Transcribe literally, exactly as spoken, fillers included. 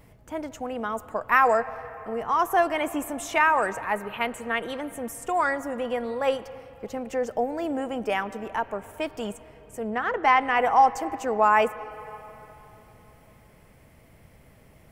ten to twenty miles per hour. And we also going to see some showers as we head to tonight, even some storms. We begin late. Your temperatures only moving down to the upper fifties. So not a bad night at all temperature wise.